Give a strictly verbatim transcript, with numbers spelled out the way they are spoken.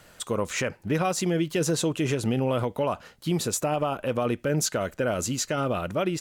Skoro vše. Vyhlásíme vítěze soutěže z minulého kola. Tím se stává Eva Lipenská, která získává dva lístky